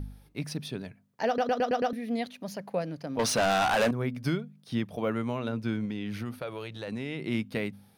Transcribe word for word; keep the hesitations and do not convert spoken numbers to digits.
exceptionnel. Alors, lors, lors, lors, lors du venir, tu penses à quoi notamment ? Je pense à Alan Wake deux, qui est probablement l'un de mes jeux favoris de l'année et qui a été